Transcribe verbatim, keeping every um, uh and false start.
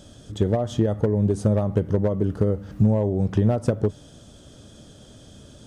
ceva și acolo unde sunt rampe probabil că nu au înclinația